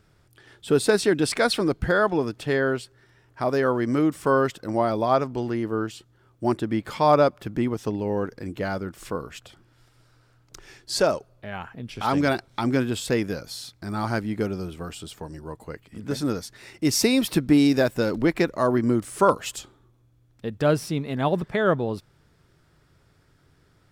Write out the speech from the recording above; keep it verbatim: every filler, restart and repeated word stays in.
So it says here, discuss from the parable of the tares how they are removed first and why a lot of believers want to be caught up to be with the Lord and gathered first. So, yeah, interesting. I'm gonna I'm gonna just say this, and I'll have you go to those verses for me real quick. Okay. Listen to this. It seems to be that the wicked are removed first. It does seem in all the parables.